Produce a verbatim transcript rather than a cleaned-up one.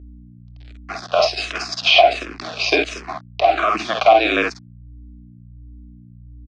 Also das ist jetzt die Scheiße im Durchsetzen. Dann habe ich noch gerade den letzten.